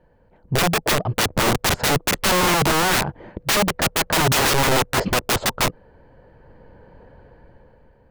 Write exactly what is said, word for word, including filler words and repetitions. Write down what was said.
Berpukul empat puluh persen pertolongan bola dan dikatakan bahwa lepas